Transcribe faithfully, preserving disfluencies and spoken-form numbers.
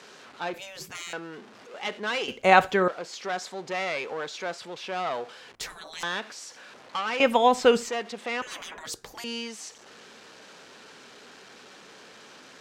I've used them at night after a stressful day or a stressful show to relax. I have also said to family members, please